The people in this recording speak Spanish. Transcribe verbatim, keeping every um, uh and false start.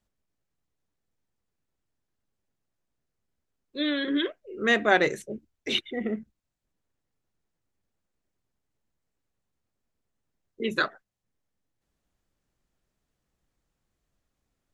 Ujú, me parece. Listo.